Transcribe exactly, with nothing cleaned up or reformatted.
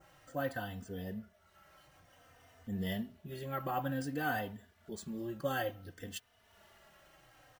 fly tying thread, and then, using our bobbin as a guide, we'll smoothly glide the pinched